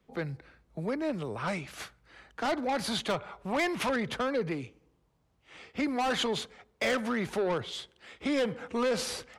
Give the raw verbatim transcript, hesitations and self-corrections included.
and win in life. God wants us to win for eternity. He marshals every force. He enlists